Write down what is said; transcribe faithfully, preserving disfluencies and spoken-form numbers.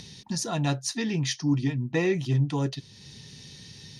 Das Ergebnis einer Zwillingsstudie in Belgien deutet